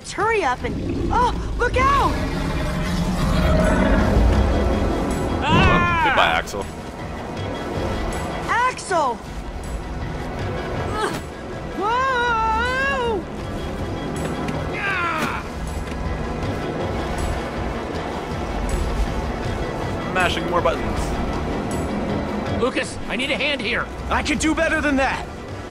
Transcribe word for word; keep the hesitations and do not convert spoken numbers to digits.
Hurry up and... Oh, look out! Ah! Oh, goodbye, Axel. Axel! Whoa! Mashing more buttons. Lucas, I need a hand here. I can do better than that.